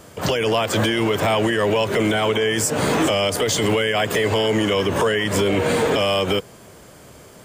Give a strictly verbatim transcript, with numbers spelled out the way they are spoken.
Played a lot to do with how we are welcomed nowadays, uh, especially the way I came home, you know, the parades and uh, the